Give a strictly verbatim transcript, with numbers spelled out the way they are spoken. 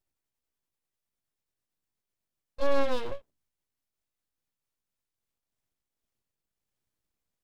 うん。